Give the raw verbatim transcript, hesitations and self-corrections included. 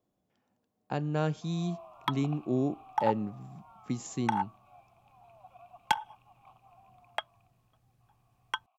Anahi Linwood and Vicie